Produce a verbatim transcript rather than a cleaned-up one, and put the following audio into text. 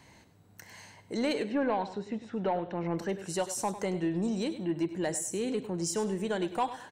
Les violences au Sud-Soudan ont engendré plusieurs centaines de milliers de déplacés. Les conditions de vie dans les camps